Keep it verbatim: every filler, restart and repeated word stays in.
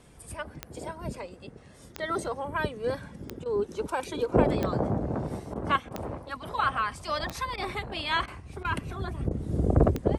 几千几千块钱一斤，这种小黄花鱼就几块十几块的样子，看也不错哈，小的吃的也很美呀，是吧？收了它。哎，